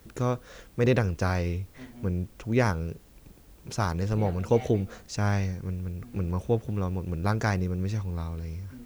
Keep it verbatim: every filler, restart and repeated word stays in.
ก็ไม่ได้ดั่งใจเหมือนทุกอย่างสารในสมองมันควบคุมใช่มันมันเหมือนมาควบคุมเราหมดเหมือนร่างกายนี้มันไม่ใช่ของเราอะไรอย่างเงี้ย